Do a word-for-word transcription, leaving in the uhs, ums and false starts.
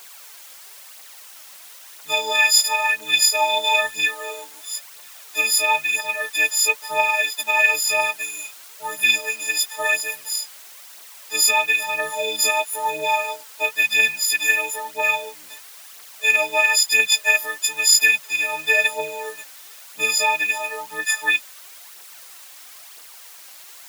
The last time we saw Hercules, the zombie hunter gets surprised by a zombie, revealing his presence. The zombie hunter holds out for a while, but begins to get overwhelmed. In a last-ditch effort to escape the undead horde, the zombie hunter retreats.